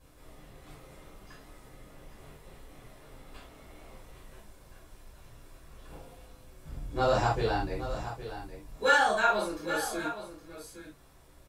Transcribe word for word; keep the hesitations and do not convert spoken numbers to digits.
Another happy landing. Another happy landing. Well, that wasn't the most. Well, that wasn't the most.